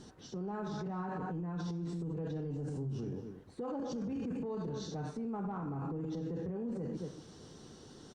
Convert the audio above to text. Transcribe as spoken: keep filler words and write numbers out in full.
što naš grad i naši sugrađani zaslužuju. Stoga ću biti podrška svima vama koji ćete preuzeti